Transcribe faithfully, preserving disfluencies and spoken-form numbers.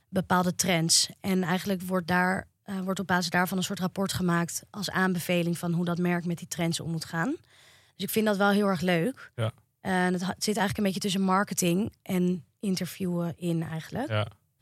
bepaalde trends. En eigenlijk wordt, daar, uh, wordt op basis daarvan een soort rapport gemaakt als aanbeveling van hoe dat merk met die trends om moet gaan. Dus ik vind dat wel heel erg leuk. Ja. Uh, het zit eigenlijk een beetje tussen marketing en interviewen in eigenlijk. Ja.